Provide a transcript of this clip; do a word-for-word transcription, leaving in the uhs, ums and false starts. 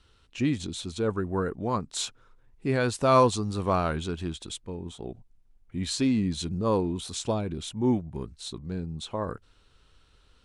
Jesus is everywhere at once. He has thousands of eyes at his disposal. He sees and knows the slightest movements of men's hearts.